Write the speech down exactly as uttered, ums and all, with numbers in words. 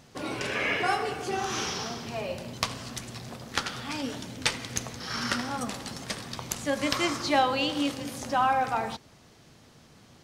Love me too. Okay. Hi. Hello. So this is Joey. He's the star of our show.